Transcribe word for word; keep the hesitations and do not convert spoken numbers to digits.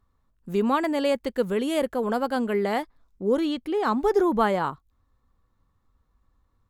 விமான நிலையத்துக்கு வெளியே இருக்க உணவகங்கள்ல ஒரு இட்லி அம்பது ரூபாயா?